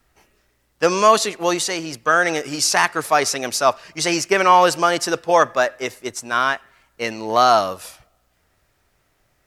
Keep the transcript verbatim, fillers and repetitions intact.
The most, well, you say he's burning it, he's sacrificing himself. You say he's giving all his money to the poor, but if it's not in love,